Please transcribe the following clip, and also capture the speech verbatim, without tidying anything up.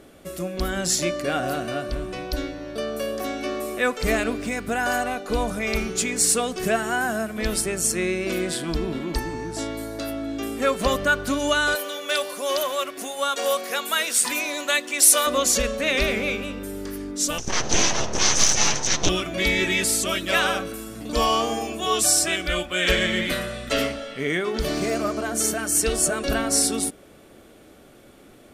Mágica, eu quero quebrar a corrente e soltar meus desejos. Eu vou tatuar no meu corpo a boca mais linda que só você tem. Só pra dormir e sonhar com você, meu bem. Eu quero abraçar seus abraços